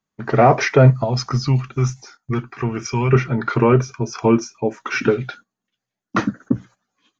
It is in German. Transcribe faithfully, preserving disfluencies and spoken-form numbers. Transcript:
Grabstein ausgesucht ist, wird provisorisch ein Kreuz aus Holz aufgestellt.